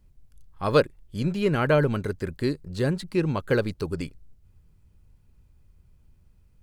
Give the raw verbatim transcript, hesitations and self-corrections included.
அவர் இந்திய நாடாளுமன்றத்திற்கு ஜஞ்கிர் மக்களவைத் தொகுதி.